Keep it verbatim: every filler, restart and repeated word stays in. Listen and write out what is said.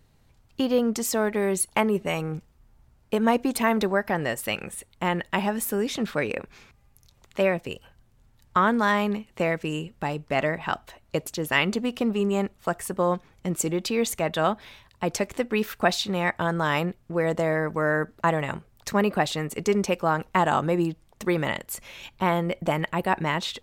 eating disorders, anything, it might be time to work on those things. And I have a solution for you. Therapy. Online therapy by BetterHelp. It's designed to be convenient, flexible, and suited to your schedule. I took the brief questionnaire online where there were, I don't know, twenty questions. It didn't take long at all, maybe three minutes. And then I got matched